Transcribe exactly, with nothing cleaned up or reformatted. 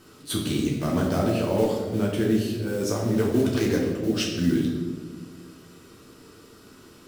zu gehen, weil man dadurch auch natürlich äh, Sachen wieder hochträgert und hochspült.